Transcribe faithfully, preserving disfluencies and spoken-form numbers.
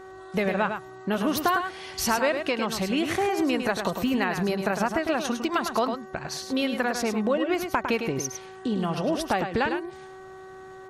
De verdad, nos gusta saber que nos eliges mientras cocinas, mientras haces las últimas compras, mientras envuelves paquetes, y nos gusta el plan